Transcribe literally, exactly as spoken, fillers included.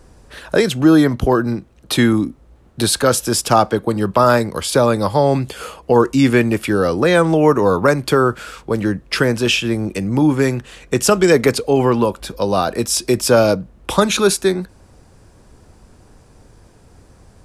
I think it's really important to discuss this topic when you're buying or selling a home, or even if you're a landlord or a renter, when you're transitioning and moving. It's something that gets overlooked a lot. It's it's a punch listing